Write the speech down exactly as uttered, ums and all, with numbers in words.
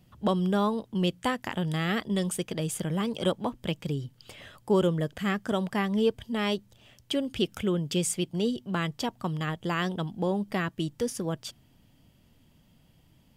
បំណងមេត្តាករុណានិងសេចក្តីស្រឡាញ់របស់ព្រះគ្រីស្ទគួររំលឹកថាក្រុមការងារផ្នែកជនភៀសខ្លួន Jesuit នេះបានចាប់កំណើតឡើងដំបូងកាលពីទសវត្សរ៍